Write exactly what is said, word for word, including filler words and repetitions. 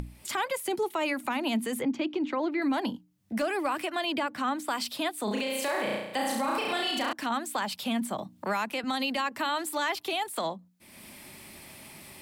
Time to simplify your finances and take control of your money. Go to rocketmoney.com slash cancel to get started. That's rocketmoney.com slash cancel. rocketmoney.com slash cancel.